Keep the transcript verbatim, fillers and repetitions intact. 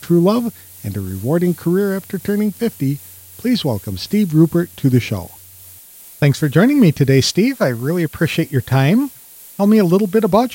true love, and a rewarding career after turning fifty, please welcome Steve Rupert to the show. Thanks for joining me today, Steve. I really appreciate your time. Tell me a little bit about